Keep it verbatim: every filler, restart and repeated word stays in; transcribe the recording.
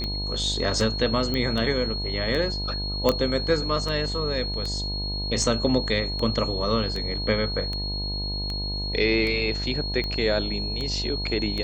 y pues y hacerte más millonario de lo que ya eres, o te metes más a eso de pues estar como que contra jugadores en el PvP. Eh, fíjate que al inicio quería